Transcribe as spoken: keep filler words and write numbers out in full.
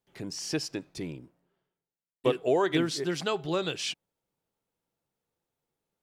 consistent team. But it, Oregon, there's it, there's no blemish.